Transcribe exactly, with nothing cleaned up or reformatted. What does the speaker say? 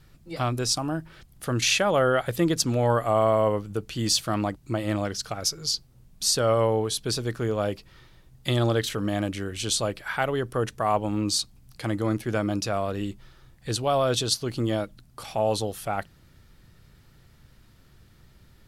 yeah. um, this summer. From Scheller, I think it's more of the piece from like my analytics classes. So specifically like analytics for managers, just like how do we approach problems, kind of going through that mentality, as well as just looking at causal factors.